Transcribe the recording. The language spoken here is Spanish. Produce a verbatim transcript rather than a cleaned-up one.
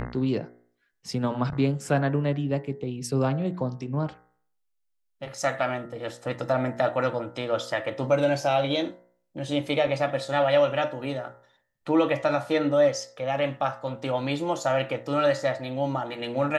tu vida, sino más bien sanar una herida que te hizo daño y continuar. Exactamente, yo estoy totalmente de acuerdo contigo. O sea, que tú perdones a alguien no significa que esa persona vaya a volver a tu vida. Tú lo que estás haciendo es quedar en paz contigo mismo, saber que tú no le deseas ningún mal ni ningún